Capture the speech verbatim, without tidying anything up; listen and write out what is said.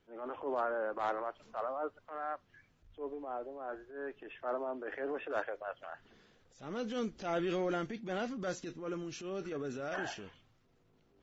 نگاه خوب برنامه‌تون سلام عرض می‌کنم. صبح مردم عزیز کشور من بخیر باشه. در خدمتتون هستم. صمد جان، تعویق المپیک به نفع بسکتبالمون شد یا به ضرر شد؟